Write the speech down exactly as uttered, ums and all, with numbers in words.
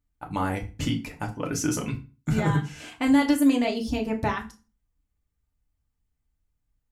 at my peak athleticism. Yeah. And that doesn't mean that you can't get back